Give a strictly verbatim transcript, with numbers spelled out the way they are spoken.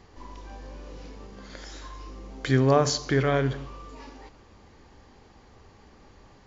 пила спираль